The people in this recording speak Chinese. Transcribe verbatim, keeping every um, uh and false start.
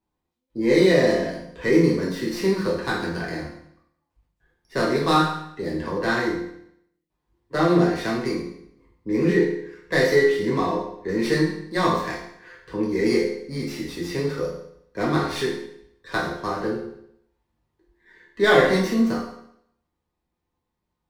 爷爷陪你们去清河看看咋样？小梨花点头答应。当晚商定，明日带些皮毛、人参、药材，同爷爷一起去清河赶马市看花灯。第二天清早，